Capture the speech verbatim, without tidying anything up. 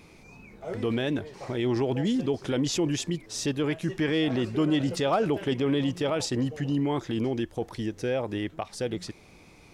domaine. Et aujourd'hui, donc la mission du S M I C, c'est de récupérer les données littérales. Donc les données littérales, c'est ni plus ni moins que les noms des propriétaires, des parcelles, et cetera.